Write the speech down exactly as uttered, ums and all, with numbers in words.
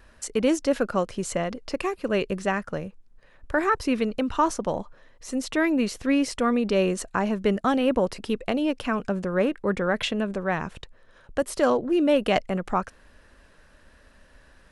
It is difficult, he said, to calculate exactly. Perhaps even impossible, since during these three stormy days I have been unable to keep any account of the rate or direction of the raft. But still, we may get an approximate.